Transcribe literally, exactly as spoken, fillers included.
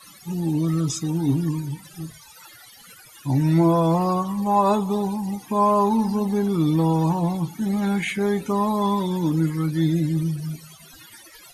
ورسوله أما بعد فأعوذ بالله من الشيطان الرجيم